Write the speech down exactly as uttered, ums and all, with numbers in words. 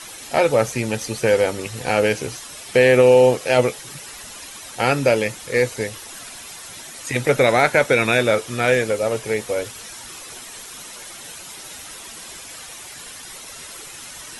Algo así me sucede a mí a veces. Pero, hab- ándale, ese. Siempre trabaja, pero nadie, la- nadie le daba el crédito a él.